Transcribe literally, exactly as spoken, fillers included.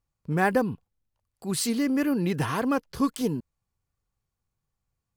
Madam, कुसीले मेरो निधारमा थुकिन्।